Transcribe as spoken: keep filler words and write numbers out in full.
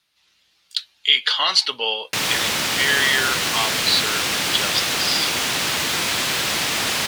A constable, an inferior officer of justice.